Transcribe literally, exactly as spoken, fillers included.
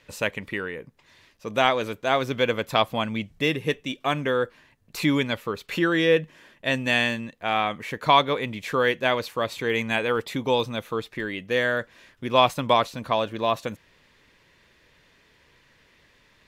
the second period. So that was a, that was a bit of a tough one. We did hit the under two in the first period. And then um, Chicago and Detroit, that was frustrating. That there were two goals in the first period there. We lost on Boston College. We lost on...